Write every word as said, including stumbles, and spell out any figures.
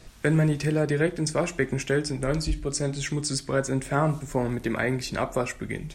Wenn man die Teller direkt ins Waschbecken stellt, sind neunzig Prozent des Schmutzes bereits entfernt, bevor man mit dem eigentlichen Abwasch beginnt.